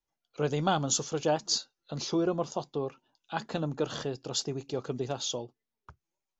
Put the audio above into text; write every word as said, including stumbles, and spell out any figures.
Roedd ei mam yn swffraget, yn llwyr ymwrthodwr ac yn ymgyrchydd dros ddiwygio cymdeithasol.